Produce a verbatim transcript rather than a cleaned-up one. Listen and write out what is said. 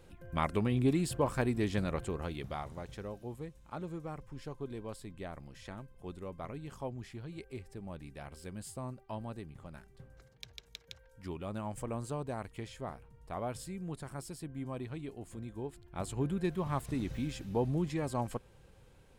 مردم انگلیس با خرید ژنراتورهای برق و چراغ‌قوه علاوه بر پوشاک و لباس گرم و شم خود را برای خاموشی‌های احتمالی در زمستان آماده می‌کنند. جولان آنفولانزا در کشور. تبرسی متخصص بیماری‌های عفونی گفت از حدود دو هفته پیش با موجی از آنفولانزا